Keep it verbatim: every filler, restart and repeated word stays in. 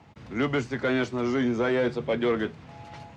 Любишь ты, конечно, жизнь за яйца подергать.